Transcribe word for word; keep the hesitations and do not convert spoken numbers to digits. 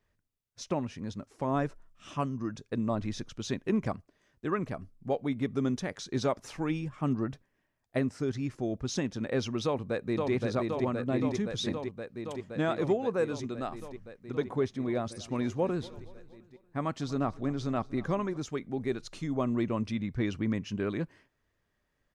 Astonishing, isn't it? five hundred ninety-six percent income. Their income, what we give them in tax, is up three hundred thirty-four percent, and as a result of that, their debt is up two hundred eighty-two percent. Now, if all of that isn't enough, the big question we asked this morning is, what is? How much is enough? When is enough? The economy this week will get its Q one read on G D P, as we mentioned earlier.